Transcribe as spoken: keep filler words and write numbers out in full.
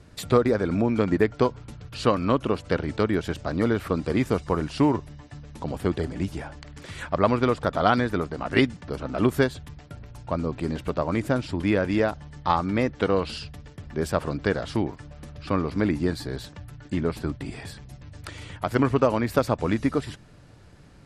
Historia del mundo en directo son otros territorios españoles fronterizos por el sur, como Ceuta y Melilla. Hablamos de los catalanes, de los de Madrid, de los andaluces, cuando quienes protagonizan su día a día a metros de esa frontera sur son los melillenses y los ceutíes. Hacemos protagonistas a políticos y